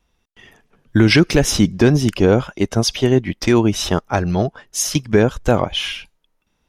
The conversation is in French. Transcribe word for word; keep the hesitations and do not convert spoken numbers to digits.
Le jeu classique d'Unzicker est inspiré du théoricien allemand Siegbert Tarrasch.